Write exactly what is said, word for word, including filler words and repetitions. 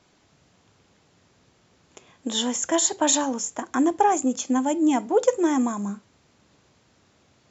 джой скажи пожалуйста а на праздничного дня будет моя мама